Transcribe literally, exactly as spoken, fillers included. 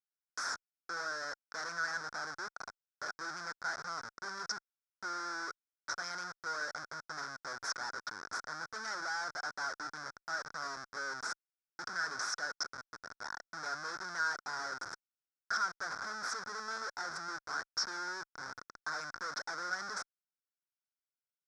or getting around without a vehicle, or leaving your car at home. You need to be planning for and implementing those strategies. And the thing I love about leaving your car at home is you can already start to implement that. You know, maybe not as comprehensively as you want to. I encourage everyone to